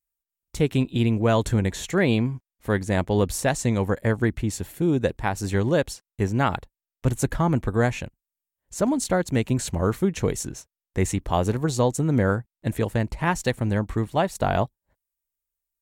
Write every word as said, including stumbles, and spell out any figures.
Taking eating well to an extreme, for example, obsessing over every piece of food that passes your lips, is not, but it's a common progression. Someone starts making smarter food choices. They see positive results in the mirror and feel fantastic from their improved lifestyle.